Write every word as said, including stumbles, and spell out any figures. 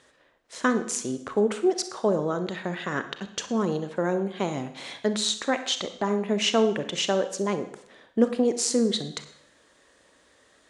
Fancy pulled from its coil under her hat a twine of her own hair and stretched it down her shoulder to show its length, looking at Susan.